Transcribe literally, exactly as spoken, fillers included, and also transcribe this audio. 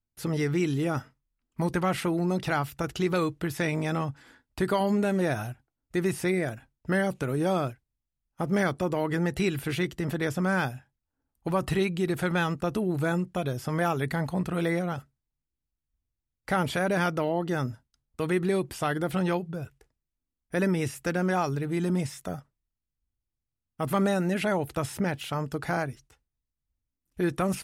som ger vilja, motivation och kraft att kliva upp ur sängen och tycka om den vi är, det vi ser, möter och gör. Att möta dagen med tillförsikt inför det som är. Och vara trygg i det förväntat oväntade som vi aldrig kan kontrollera. Kanske är det här dagen då vi blir uppsagda från jobbet. Eller mister den vi aldrig ville mista. Att vara människa är ofta smärtsamt och kargt. Utan